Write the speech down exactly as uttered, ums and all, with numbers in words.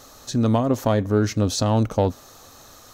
in the modified version of sound called